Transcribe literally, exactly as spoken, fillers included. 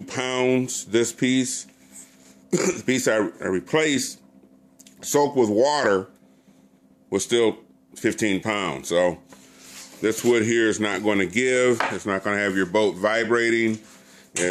pounds this piece. The piece I, I replaced, soaked with water, was still fifteen pounds. So this wood here is not going to give. It's not going to have your boat vibrating.